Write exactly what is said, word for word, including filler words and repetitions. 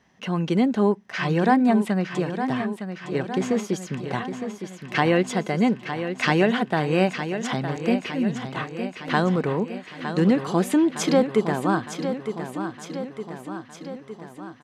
경기는 더욱 가열한 양상을 띠었다. 이렇게 쓸 수 있습니다. 가열 차단은 가열하다의 잘못된 표현입니다. 다음으로 눈을 거슴츠레 뜨다와